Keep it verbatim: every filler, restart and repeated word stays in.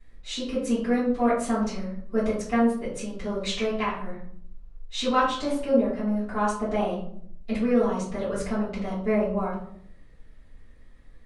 She could see grim Fort Sumter, with its guns that seemed to look straight at her. She watched a schooner coming across the bay, and realized that it was coming to that very wharf.